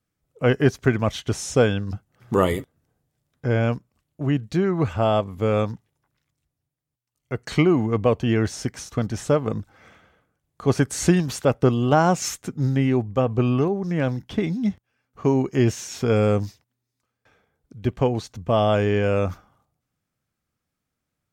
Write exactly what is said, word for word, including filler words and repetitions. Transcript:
it's pretty much the same. Right. Um, we do have um, a clue about the year six twenty-seven, because it seems that the last Neo-Babylonian king, who is uh, deposed by uh,